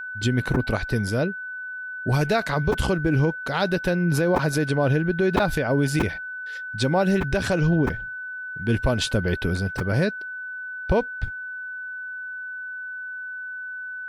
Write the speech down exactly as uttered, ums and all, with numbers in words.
جيمي كروت راح تنزل، وهداك عم بدخل بالهوك عادة زي واحد زي جمال هيل بده يدافع أو يزيح. جمال هيل دخل هو بالبانش تبعته، إذا انتبهت بوب